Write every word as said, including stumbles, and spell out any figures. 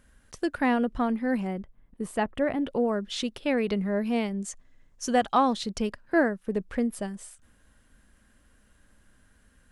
to the crown upon her head, the scepter and orb she carried in her hands, so that all should take her for the princess.